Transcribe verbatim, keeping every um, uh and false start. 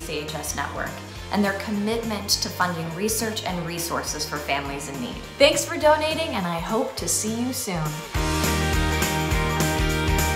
C H S Network and their commitment to funding research and resources for families in need. Thanks for donating, and I hope to see you soon.